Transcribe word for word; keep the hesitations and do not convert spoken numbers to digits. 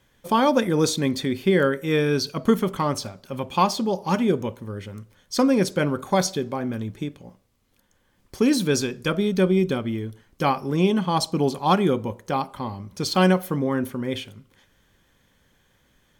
The file that you're listening to here is a proof of concept of a possible audiobook version, something that's been requested by many people. Please visit w w w dot lean hospitals audiobook dot com to sign up for more information.